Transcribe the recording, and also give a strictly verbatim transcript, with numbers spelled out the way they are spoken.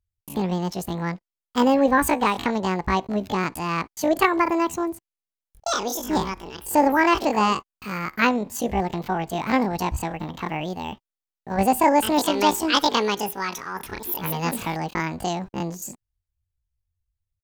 It's going to be an interesting one. And then we've also got, coming down the pipe, we've got, uh, should we talk about the next ones? Yeah, we should talk yeah. about the next So the one after that, uh, I'm super looking forward to. I don't know which episode we're going to cover either. Well, was this a listener I suggestion? I, might, I think I might just watch all twenty-six. I mean, that's totally fine, too. And just